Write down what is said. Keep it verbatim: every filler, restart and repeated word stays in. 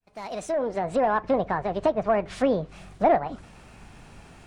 Uh, it assumes uh, zero opportunity cost. So if you take this word free literally,